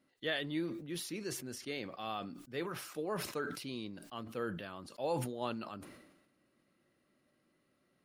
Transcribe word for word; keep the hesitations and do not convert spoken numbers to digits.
Yeah, and you you see this in this game. Um, they were four of thirteen on third downs, all of one on